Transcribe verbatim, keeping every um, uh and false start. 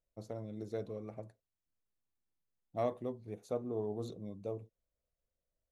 مثلا اللي زاد ولا حاجة. اه كلوب يحسب له جزء من الدوري.